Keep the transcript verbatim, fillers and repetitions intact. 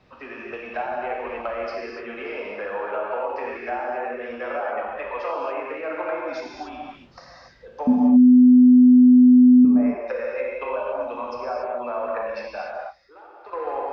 dell'Italia con i paesi del Medio Oriente o i rapporti dell'Italia nel Mediterraneo. Ecco, sono degli argomenti su cui può mettere e dove appunto non si ha una organicità. L'altro